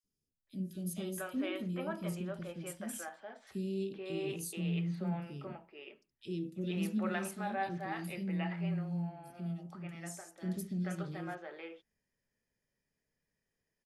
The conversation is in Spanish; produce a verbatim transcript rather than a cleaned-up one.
Entonces, tengo Entonces, tengo entendido que hay entendido que ciertas hay ciertas razas razas que eh, que eh, son como son que como que eh, por la eh, misma por la misma raza el raza el pelaje pelaje no genera no genera tantas, tantos tantas, temas de tantos temas alergia. de alergia.